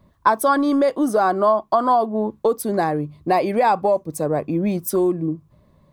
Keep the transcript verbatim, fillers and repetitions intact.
atọ n'ime ụzọ anọ ọnụọgụ otu narị na iri abụọ pụtara iri itoolu.